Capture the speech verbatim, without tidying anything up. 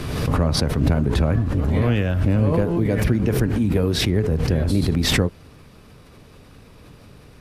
across that from time to time. Oh yeah, yeah. We got we got three different egos here that uh, yes. need to be stroked.